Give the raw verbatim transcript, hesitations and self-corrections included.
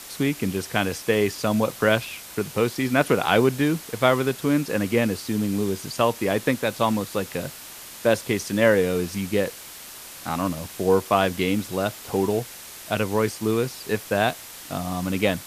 this week and just kind of stay somewhat fresh for the postseason. That's what I would do if I were the Twins. And again, assuming Lewis is healthy, I think that's almost like a best case scenario is you get, I don't know, four or five games left total out of Royce Lewis, if that. Um, and again,